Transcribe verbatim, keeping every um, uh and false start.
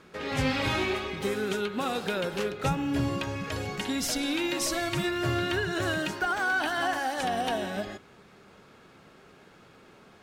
दिल मगर कम किसी से मिलता है।